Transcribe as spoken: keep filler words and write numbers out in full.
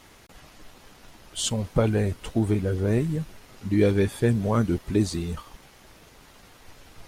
Son palais trouvé la veille lui avait fait moins de plaisir.